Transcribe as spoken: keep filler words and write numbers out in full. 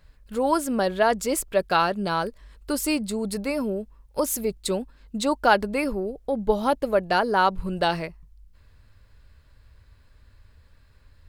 ਰੋਜ਼ਮर्रा ਜਿਸ ਪ੍ਰਕਾਰ ਨਾਲ ਤੁਸੀਂ ਜੂਝਦੇ ਹੋ ਉਸ ਵਿੱਚੋਂ ਜੋ ਕੱਢਦੇ ਹੋ ਉਹ ਬਹੁਤ ਵੱਡਾ ਲਾਭ ਹੁੰਦਾ ਹੈ।